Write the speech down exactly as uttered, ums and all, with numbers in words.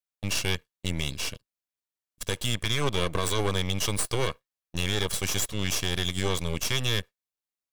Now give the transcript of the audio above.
меньше и меньше. В такие периоды образованное меньшинство, не веря в существующее религиозное учение,